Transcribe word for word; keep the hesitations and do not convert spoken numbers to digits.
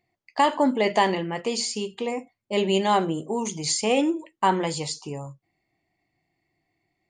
Cal completar en el mateix cicle el binomi ús-disseny amb la gestió.